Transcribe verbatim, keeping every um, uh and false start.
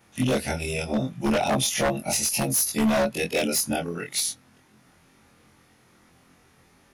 Spielerkarriere wurde Armstrong Assistenztrainer der Dallas Mavericks.